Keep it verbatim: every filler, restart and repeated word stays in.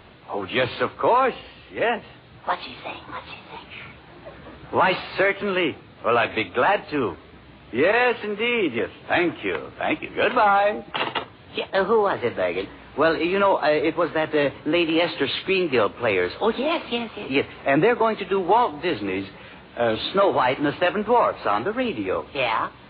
Oh, yes, of course. Yes. What's he saying? What's he saying? Why, certainly. Well, I'd be glad to. Yes, indeed. Yes. Thank you. Thank you. Goodbye. Yeah, uh, who was it, Baggett? Well, you know, uh, it was that uh, Lady Esther Screen Guild players. Oh, yes, yes, yes. Yes, and they're going to do Walt Disney's uh, Snow White and the Seven Dwarfs on the radio. Yeah?